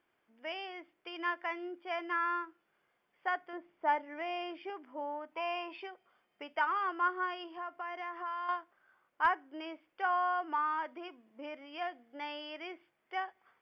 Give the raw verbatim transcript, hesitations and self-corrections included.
द्वेष्टि न कंचन सतु सर्वेषु भूतेषु पितामह इह परः अग्निष्टोमादिभिर्यज्ञैरिष्ट